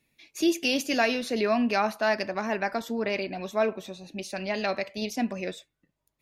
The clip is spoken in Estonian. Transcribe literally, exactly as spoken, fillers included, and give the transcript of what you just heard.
Siiski Eesti laiusel ju ongi aastaaegade vahel väga suur erinevus valguse osas, mis on jälle objektiivsem põhjus.